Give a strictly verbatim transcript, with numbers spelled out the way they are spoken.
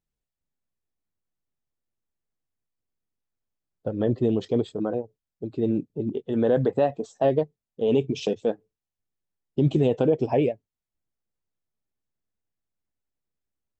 طب ما يمكن المشكله مش في المرايه، يمكن ال- ال- المرايه بتعكس حاجه عينيك مش شايفاها، يمكن هي طريقك الحقيقه.